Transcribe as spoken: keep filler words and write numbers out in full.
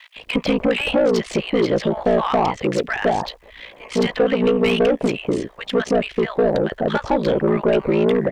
He can take pains to see that his whole thought is expressed, instead of leaving vacancies which must be filled by the puzzled or groping reader.